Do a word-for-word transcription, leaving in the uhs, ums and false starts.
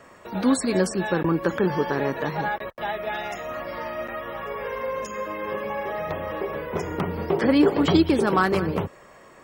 दूसरी नस्ल पर मुंतकिल होता रहता है। खरी खुशी के जमाने में